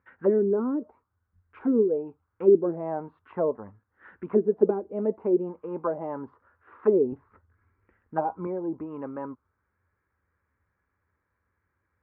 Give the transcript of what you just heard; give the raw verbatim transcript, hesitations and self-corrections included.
They're not truly Abraham's children, because it's about imitating Abraham's faith, not merely being a member.